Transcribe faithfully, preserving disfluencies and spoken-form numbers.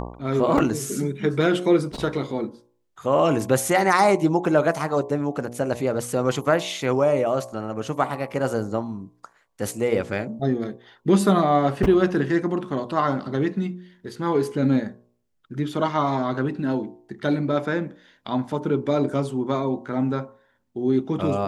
ايوه انت خالص. ما بتحبهاش خالص انت شكلك خالص. خالص، بس يعني عادي، ممكن لو جت حاجه قدامي ممكن اتسلى فيها، بس ما بشوفهاش هوايه اصلا، انا بشوفها حاجه كده زي نظام تسليه، فاهم؟ ايوه ايوه. بص انا في روايه تاريخيه كده برضو قراتها عجبتني، اسمها واسلاماه. دي بصراحه عجبتني قوي، تتكلم بقى فاهم عن فتره بقى الغزو بقى والكلام ده، وكتب اه